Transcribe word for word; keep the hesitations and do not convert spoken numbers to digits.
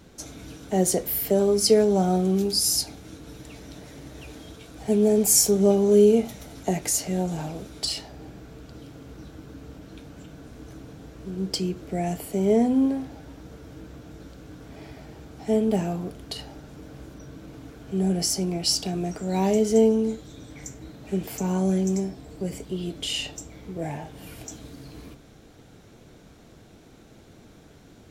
as it fills your lungs, and then slowly exhale out. Deep breath in and out, noticing your stomach rising and falling with each breath.